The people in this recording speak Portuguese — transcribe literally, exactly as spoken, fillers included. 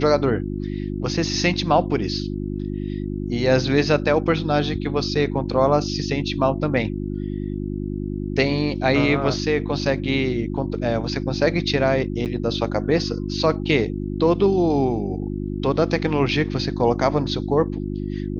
jogador. Você se sente mal por isso. E às vezes até o personagem que você controla se sente mal também. Tem, aí ah. você consegue é, você consegue tirar ele da sua cabeça, só que todo, toda a tecnologia que você colocava no seu corpo,